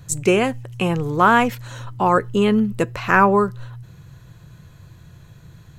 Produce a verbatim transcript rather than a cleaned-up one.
Death and life are in the power